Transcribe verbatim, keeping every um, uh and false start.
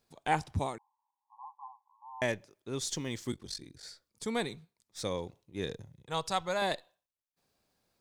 after party. Had there was too many frequencies. Too many. So yeah. And on top of that,